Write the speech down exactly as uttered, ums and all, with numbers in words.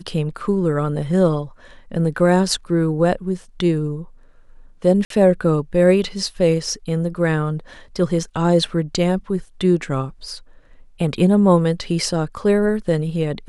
came cooler on the hill, and the grass grew wet with dew. Then Ferko buried his face in the ground till his eyes were damp with dewdrops, and in a moment he saw clearer than he had